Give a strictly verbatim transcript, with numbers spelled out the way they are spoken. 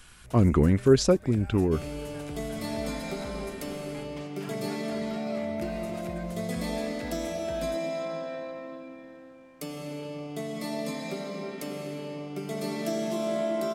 I'm going for a cycling tour.